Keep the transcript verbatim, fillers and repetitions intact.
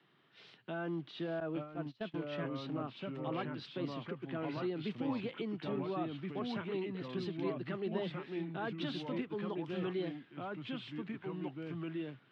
And uh, we've and, had several uh, chats, and I, several I like the space of cryptocurrency. Like and before we get into uh, what's happening specifically at the company there, uh, just for people not familiar, uh, just for people not familiar.